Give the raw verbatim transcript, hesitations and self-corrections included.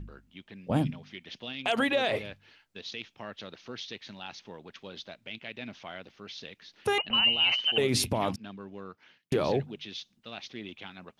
You can, when? you know, if you're displaying every day, the, the safe parts are the first six and last four, which was that bank identifier, the first six, Thank and then the last four, the account number were, Joe. which is the last three of the account number